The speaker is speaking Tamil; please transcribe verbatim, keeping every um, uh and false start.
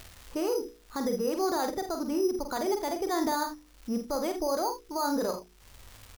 ஹே, அந்த கேமோட அடுத்த பகுதி இப்போ கடையில கிடைக்குதாண்டா. இப்பவே போறோம், வாங்குறோம்.